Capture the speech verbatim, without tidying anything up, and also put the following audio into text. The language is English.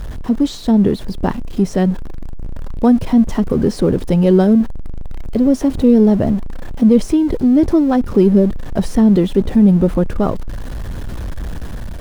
"I wish Saunders was back," he said. "One can't tackle this sort of thing alone." It was after eleven, and there seemed little likelihood of Saunders returning before twelve.